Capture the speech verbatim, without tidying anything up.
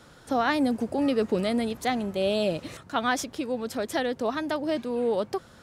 저 아이는 국공립에 보내는 입장인데 강화시키고 뭐 절차를 더 한다고 해도 어떻게